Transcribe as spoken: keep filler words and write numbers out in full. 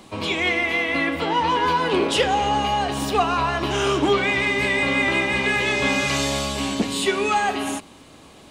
Given just one